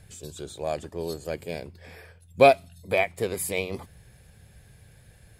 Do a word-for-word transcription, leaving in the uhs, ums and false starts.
Since as logical as I can. But back to the same.